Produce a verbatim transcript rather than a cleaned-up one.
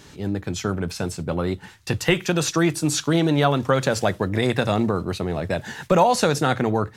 in the conservative sensibility to take to the streets and scream and yell and protest like we're Greta Thunberg or something like that. But also it's not going to work